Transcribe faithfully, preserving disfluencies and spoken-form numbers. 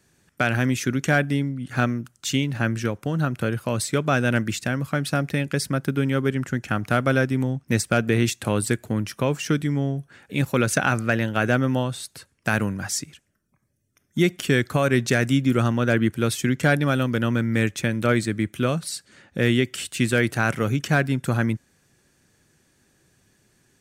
بر همین شروع کردیم، هم چین هم ژاپن هم تاریخ آسیا. بعدا هم بیشتر می‌خوایم سمت این قسمت دنیا بریم چون کمتر بلدیم و نسبت بهش تازه کنجکاو شدیم و این خلاصه اولین قدم ماست در اون مسیر. یک کار جدیدی رو هم ما در بی پلاس شروع کردیم الان به نام مرچندایز بی پلاس. یک چیزایی طراحی کردیم تو همین